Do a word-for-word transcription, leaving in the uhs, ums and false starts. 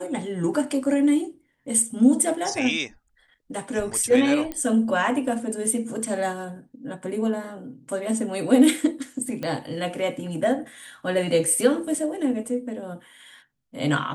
las lucas que corren ahí. Es mucha plata. Sí, Las es mucho dinero. producciones son cuáticas, pero tú decís, pucha, la, la película podría ser muy buena si la, la creatividad o la dirección fuese buena, ¿cachai? Pero eh, no,